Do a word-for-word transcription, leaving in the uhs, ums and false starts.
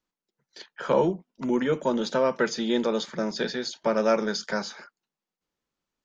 Howe murió cuando estaba persiguiendo a los franceses para darles caza.